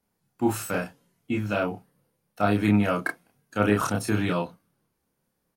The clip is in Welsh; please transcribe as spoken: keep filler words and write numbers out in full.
bwffe, iddew, dau finiog, goruwch naturiol.